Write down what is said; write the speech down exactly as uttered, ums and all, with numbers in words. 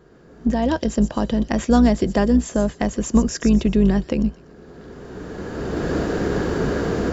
Dialogue is important as long as it doesn't serve as a smokescreen to do nothing.